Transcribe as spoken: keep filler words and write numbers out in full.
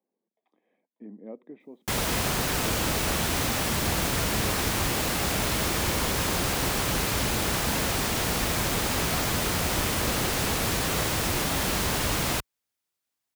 Im Erdgeschoss